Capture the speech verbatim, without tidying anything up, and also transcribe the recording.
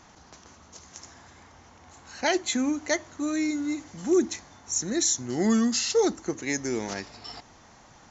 хочу какую нибудь смешную шутку придумать